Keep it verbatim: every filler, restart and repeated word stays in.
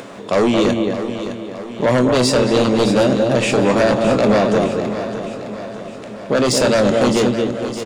قوية، وهم ليس لديهم إلا الشبهات والأباطيل وليس لهم حجج